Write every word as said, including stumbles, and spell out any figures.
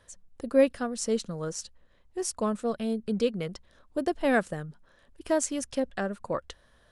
The great conversationalist is scornful and indignant with the pair of them, because he is kept out of court.